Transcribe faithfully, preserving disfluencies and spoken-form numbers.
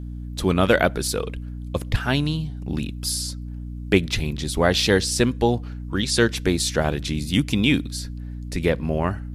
to another episode of Tiny Leaps, Big Changes, where I share simple, research-based strategies you can use to get more